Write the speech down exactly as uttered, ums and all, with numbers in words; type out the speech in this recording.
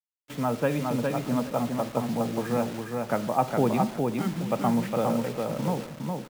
назависимость от иностранных партнеров мы уже, уже как бы отходим, отходим, потому что, потому что ну, ну,